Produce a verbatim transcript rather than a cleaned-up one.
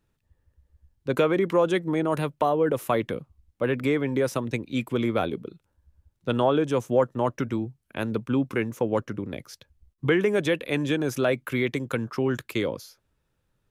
The Kaveri project may not have powered a fighter, but it gave India something equally valuable: the knowledge of what not to do and the blueprint for what to do next. Building a jet engine is like creating controlled chaos.